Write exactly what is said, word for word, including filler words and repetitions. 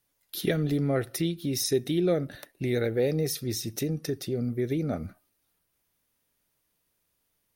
Kiam li mortigis Sedilon, li revenis vizitinte tiun virinon.